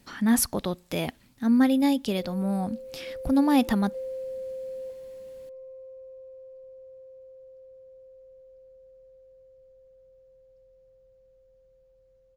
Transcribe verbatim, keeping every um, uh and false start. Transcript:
話すことってあんまりないけれども、この前たま